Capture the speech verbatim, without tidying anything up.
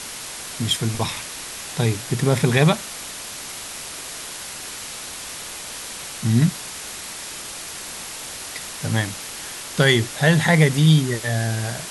مش في البحر. طيب بتبقى في الغابة؟ مم. تمام. طيب هل الحاجة دي آه